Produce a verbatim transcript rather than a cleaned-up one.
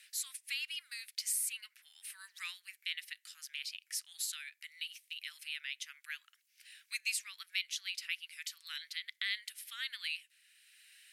So Phoebe moved to Singapore for a role with Benefit Cosmetics, also beneath the L V M H umbrella, with this role eventually taking her to London and finally...